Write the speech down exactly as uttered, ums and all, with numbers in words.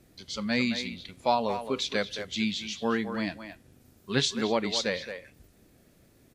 It's amazing to follow the footsteps of Jesus where he went. Listen to what he said.